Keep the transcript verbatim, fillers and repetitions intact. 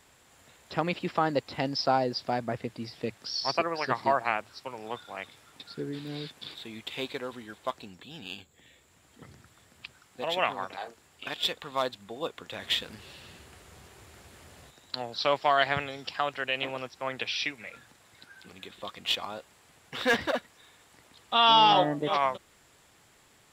Tell me if you find the ten size five by fifty fix. I thought it was like a hard hat. That's what it looked like. So you take it over your fucking beanie. That I don't want a hard hat. That shit provides bullet protection. Well, so far I haven't encountered anyone that's going to shoot me. I'm gonna get fucking shot. oh, oh.